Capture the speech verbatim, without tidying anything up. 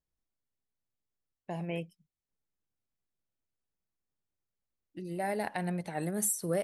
فهماكي. لا لا، انا متعلمه السواقه